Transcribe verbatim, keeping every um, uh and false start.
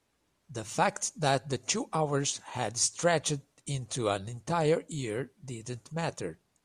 The fact that the two hours had stretched into an entire year didn't matter.